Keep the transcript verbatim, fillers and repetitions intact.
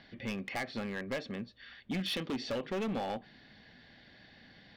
paying taxes on your investments, you'd simply sell through them all